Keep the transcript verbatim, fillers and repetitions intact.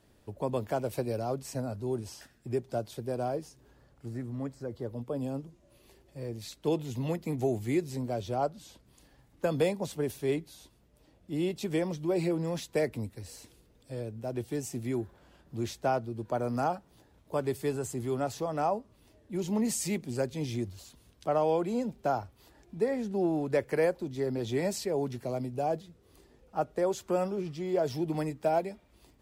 com a bancada federal de senadores e deputados federais, inclusive muitos aqui acompanhando, eles todos muito envolvidos, engajados, também com os prefeitos, e tivemos duas reuniões técnicas é, da Defesa Civil do Estado do Paraná, com a Defesa Civil Nacional e os municípios atingidos, para orientar desde o decreto de emergência ou de calamidade até os planos de ajuda humanitária